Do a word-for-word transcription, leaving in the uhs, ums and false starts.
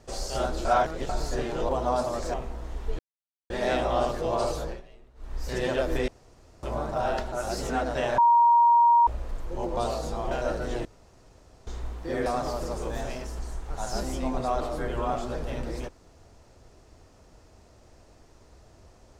Santifica-te, seja por nossa venha a nós o vosso reino. Seja feita a vontade, assim na terra, o vosso pão cada dia. Perdoa as nossas ofensas, assim como nós perdoamos a quem nos